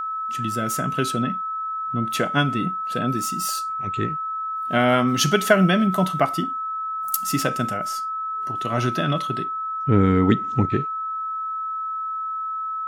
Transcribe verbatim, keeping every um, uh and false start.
tu les as assez impressionnés. Donc tu as un dé, c'est un dé six. Ok. Euh, je peux te faire une, même une contrepartie, si ça t'intéresse, pour te rajouter un autre dé. Euh, oui, ok.